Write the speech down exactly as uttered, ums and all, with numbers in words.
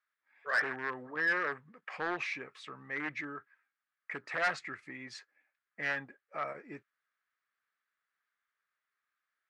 Right. They were aware of pole shifts or major catastrophes, and uh, it